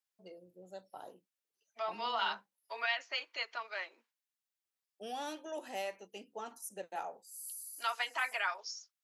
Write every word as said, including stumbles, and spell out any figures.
Deus, Deus é Pai. Vamos, Vamos lá. O meu é C I T também. Um ângulo reto tem quantos graus? noventa graus.